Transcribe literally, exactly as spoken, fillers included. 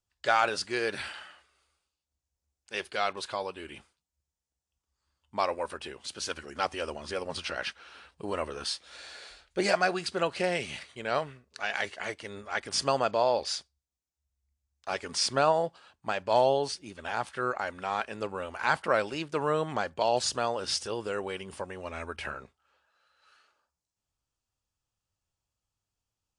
God is good if God was Call of Duty. Modern Warfare two, specifically. Not the other ones. The other ones are trash. We went over this. But yeah, my week's been okay. You know, I, I, I can I can smell my balls. I can smell my balls even after I'm not in the room. After I leave the room, my ball smell is still there waiting for me when I return.